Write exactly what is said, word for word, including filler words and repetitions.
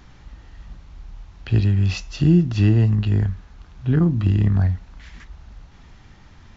перевести деньги любимой